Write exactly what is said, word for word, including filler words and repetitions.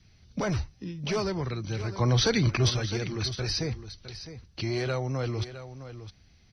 Bueno, yo debo de reconocer, incluso ayer lo expresé, que era uno de los